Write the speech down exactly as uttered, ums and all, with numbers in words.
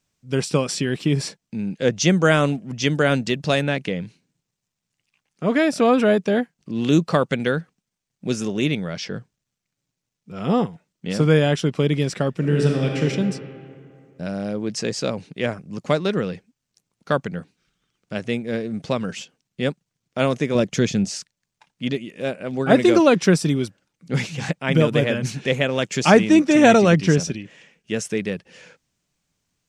they're still at Syracuse? Uh, Jim Brown Jim Brown did play in that game. Okay, so I was right there. Lou Carpenter was the leading rusher. Oh. Yeah. So they actually played against carpenters and electricians? Uh, I would say so. Yeah, quite literally. Carpenter. I think uh, and plumbers. Yep. I don't think electricians. You, uh, we're I think go. electricity was I know they had then. they had electricity. I think they had electricity. Yes, they did.